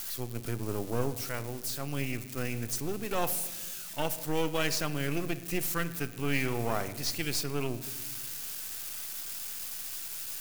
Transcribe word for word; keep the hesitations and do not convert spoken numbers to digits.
talking to people that are well-travelled, somewhere you've been that's a little bit off, off Broadway, somewhere a little bit different that blew you away. Just give us a little